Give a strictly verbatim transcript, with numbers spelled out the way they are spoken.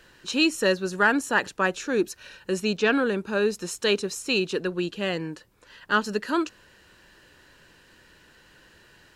he says was ransacked by troops as the general imposed a state of siege at the weekend. Out of the country